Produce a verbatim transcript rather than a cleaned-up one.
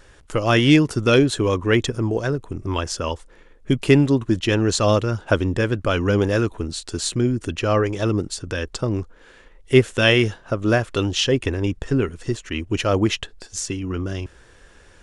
For I yield to those who are greater and more eloquent than myself, who, kindled with generous ardour, have endeavoured by Roman eloquence to smooth the jarring elements of their tongue, if they have left unshaken any pillar of history which I wished to see remain.